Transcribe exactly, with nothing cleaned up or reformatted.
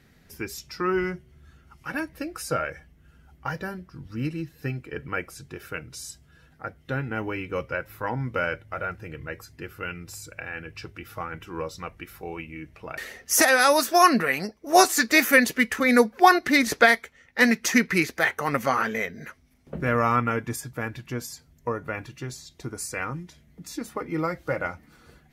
Is this true? I don't think so. I don't really think it makes a difference. I don't know where you got that from, but I don't think it makes a difference, and it should be fine to rosin up before you play. So I was wondering, what's the difference between a one-piece back and a two-piece back on a violin? There are no disadvantages or advantages to the sound. It's just what you like better.